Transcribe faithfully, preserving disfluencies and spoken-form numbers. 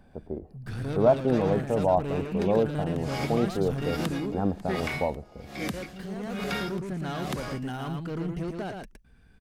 apiece. Directing the Lake Shore offense, the lowest time was twenty-three assists, and Emma Fenton was twelve assists.